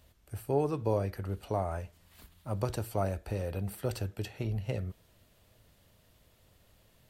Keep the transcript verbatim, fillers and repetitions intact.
Before the boy could reply, a butterfly appeared and fluttered between him